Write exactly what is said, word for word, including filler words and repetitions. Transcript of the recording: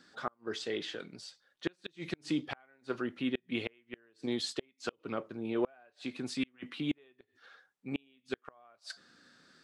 conversations. Just as you can see patterns of repeated behavior as new states open up in the U S, you can see repeated needs across